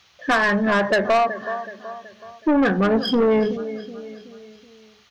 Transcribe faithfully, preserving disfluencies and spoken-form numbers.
ทานค่ะแต่ก็คือเหมือนบางที